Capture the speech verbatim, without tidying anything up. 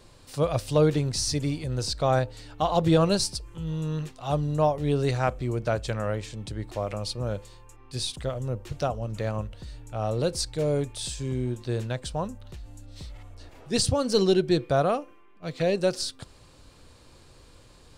for a floating city in the sky. I'll, I'll be honest, mm, I'm not really happy with that generation, to be quite honest. I'm gonna just I'm gonna put that one down. Uh, let's go to the next one. This one's a little bit better. Okay, that's